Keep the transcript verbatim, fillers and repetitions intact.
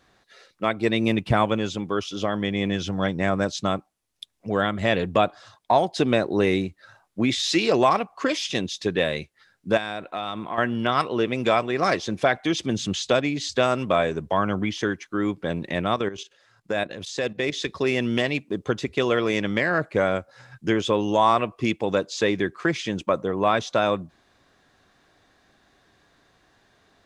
Not getting into Calvinism versus Arminianism right now. That's not where I'm headed. But ultimately, we see a lot of Christians today that um, are not living godly lives. In fact, there's been some studies done by the Barna Research Group and, and others that have said basically in many, particularly in America, there's a lot of people that say they're Christians, but their lifestyle